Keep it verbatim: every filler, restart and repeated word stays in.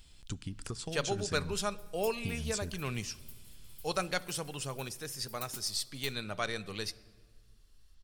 Και από όπου περνούσαν όλοι για να κοινωνήσουν. Όταν κάποιος από τους αγωνιστές της Επανάστασης πήγαινε να πάρει εντολές